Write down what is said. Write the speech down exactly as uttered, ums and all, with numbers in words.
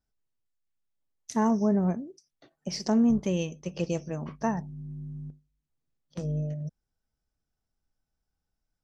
Ah, bueno, eso también te, te quería preguntar.